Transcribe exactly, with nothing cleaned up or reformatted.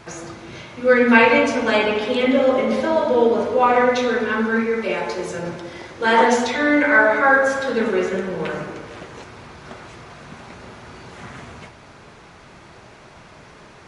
You are invited to light a candle and fill a bowl with water to remember your baptism. Let us turn our hearts to the risen Lord.